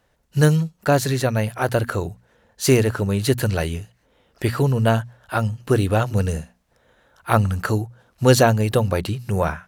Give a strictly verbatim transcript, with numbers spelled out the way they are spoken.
नों गाज्रि जानाय आदारखौ जे रोखोमै जोथोन लायो, बेखौ नुना आं बोरैबा मोनो। आं नोंखौ मोजाङै दं बायदि नुआ।